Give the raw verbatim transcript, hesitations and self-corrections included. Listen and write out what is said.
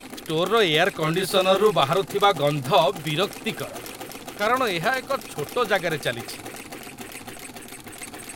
ଷ୍ଟୋରର air କଣ୍ଡିସନରରୁ ବାହାରୁଥିବା ଗନ୍ଧ ବିରକ୍ତିକର, କାରଣ ଏହା ଏକ ଛୋଟ ଜାଗାରେ ଚାଲିଛି।